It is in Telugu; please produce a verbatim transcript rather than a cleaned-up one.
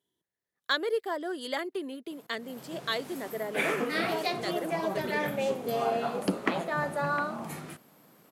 అమెరికాలో ఇలాంటి నీటిని అందించే ఐదు నగరాలలో న్యూయార్క్ నగరం ఒకటి.